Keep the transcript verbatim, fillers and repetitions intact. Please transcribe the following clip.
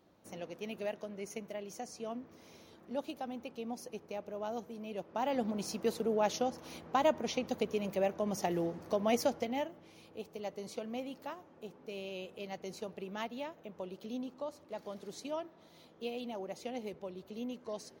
En lo que tiene que ver con descentralización, lógicamente que hemos este, aprobado dineros para los municipios uruguayos para proyectos que tienen que ver con salud, como es sostener este, la atención médica este, en atención primaria, en policlínicos, la construcción e inauguraciones de policlínicos